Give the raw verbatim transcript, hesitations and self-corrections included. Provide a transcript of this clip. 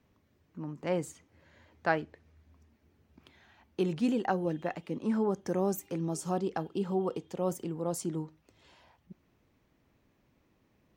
ممتاز. طيب الجيل الأول بقى كان إيه هو الطراز المظهري أو إيه هو الطراز الوراثي له؟